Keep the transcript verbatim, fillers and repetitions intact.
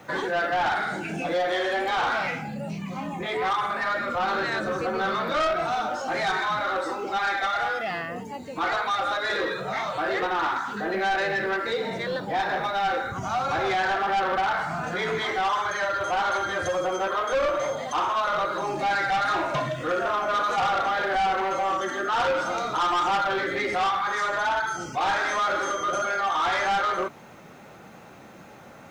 మఠం మా సభ్యులు మరి మన తల్లిగారైనటువంటి యాదమ్మ గారు మరి యాదమ్మ గారు కూడా శ్రీ శ్రీ కామదేవత సాధన చేసే సందర్భంలో అమ్మవారి భక్తుని కారణం రెండు వందల పదహారు రూపాయలు విరాళంగా సమర్పించున్నారు. ఆ మహాతల్లి శ్రీ కామదేవత వారిని వారి కుటుంబ సభ్యులను ఆయన